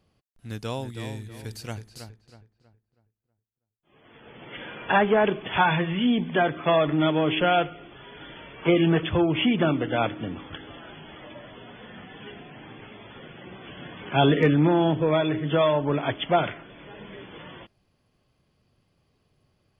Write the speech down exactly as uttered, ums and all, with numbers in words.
ندای فطرت. اگر تهذیب در کار نباشد علم توحیدم به درد نمیخوره. العلم هو الحجاب الاکبر.